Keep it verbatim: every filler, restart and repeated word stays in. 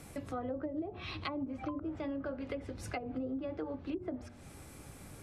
Follow कर ले। And जिसने भी चैनल को अभी तक सब्सक्राइब नहीं किया तो वो प्लीज़ सब्सक्राइब